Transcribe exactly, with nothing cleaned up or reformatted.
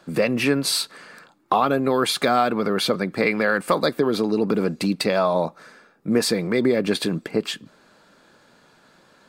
vengeance on a Norse god, where there was something paying there. It felt like there was a little bit of a detail missing. Maybe I just didn't pitch